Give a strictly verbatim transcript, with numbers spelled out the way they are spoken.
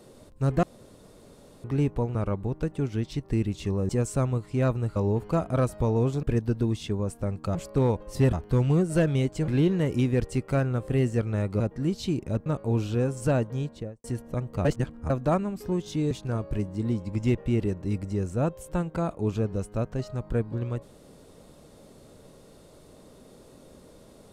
На данный могли полно работать уже четыре человека. Из самых явных головка расположен предыдущего станка. Что сфера, то мы заметим длинная и вертикально фрезерная отличий от уже задней части станка. А в данном случае точно определить, где перед и где зад станка, уже достаточно проблематично.